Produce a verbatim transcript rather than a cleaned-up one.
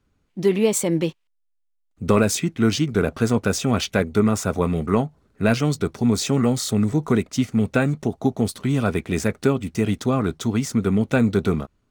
De l'U S M B. Dans la suite logique de la présentation hashtag Demain Savoie Mont-Blanc, l'agence de promotion lance son nouveau collectif montagne pour co-construire avec les acteurs du territoire le tourisme de montagne de demain.